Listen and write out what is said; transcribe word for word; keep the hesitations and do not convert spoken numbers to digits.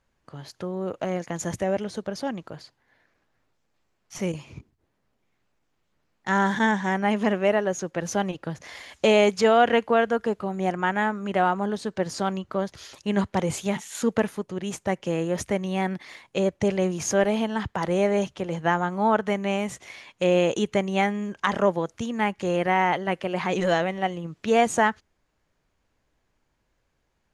Cos, ¿tú eh, alcanzaste a ver los supersónicos? Sí. Ajá, ajá, Ana y Barbera, los supersónicos. Eh, yo recuerdo que con mi hermana mirábamos los supersónicos y nos parecía súper futurista que ellos tenían eh, televisores en las paredes que les daban órdenes eh, y tenían a Robotina que era la que les ayudaba en la limpieza.